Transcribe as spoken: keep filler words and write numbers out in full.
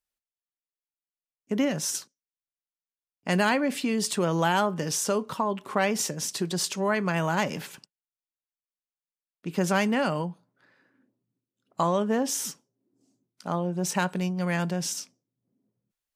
It is. And I refuse to allow this so-called crisis to destroy my life. Because I know all of this, all of this happening around us,